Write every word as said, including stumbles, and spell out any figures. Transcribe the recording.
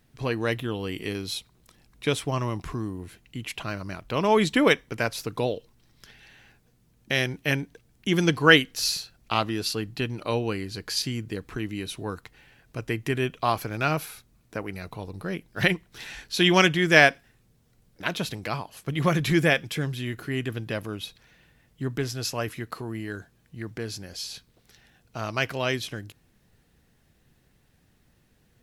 play regularly is just want to improve each time I'm out. Don't always do it, but that's the goal. And and even the greats obviously didn't always exceed their previous work, but they did it often enough that we now call them great, right? So you want to do that not just in golf, but you want to do that in terms of your creative endeavors, your business life, your career, your business. Uh, Michael Eisner